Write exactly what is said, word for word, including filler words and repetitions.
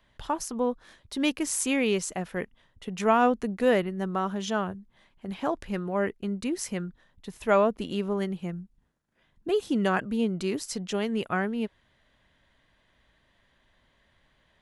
possible to make a serious effort to draw out the good in the Mahajan and help him or induce him to throw out the evil in him. May he not be induced to join the army of